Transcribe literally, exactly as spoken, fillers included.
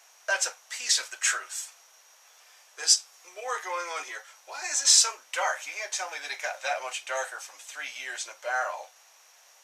That's a piece of the truth. There's more going on here. Why is this so dark? You can't tell me that it got that much darker from three years in a barrel.